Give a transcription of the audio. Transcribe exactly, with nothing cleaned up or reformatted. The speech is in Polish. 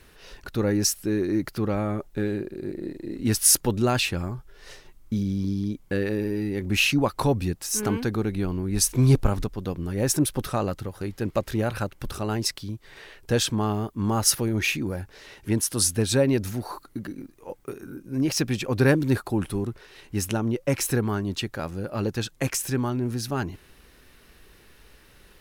która jest, która jest z Podlasia i jakby siła kobiet z tamtego regionu jest nieprawdopodobna. Ja jestem z Podhala trochę i ten patriarchat podhalański też ma, ma swoją siłę. Więc to zderzenie dwóch, nie chcę powiedzieć odrębnych kultur, jest dla mnie ekstremalnie ciekawe, ale też ekstremalnym wyzwaniem.